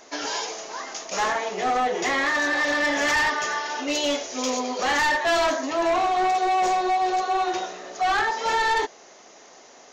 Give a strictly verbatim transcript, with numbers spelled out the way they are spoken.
Mayonnaise, miso batos nun.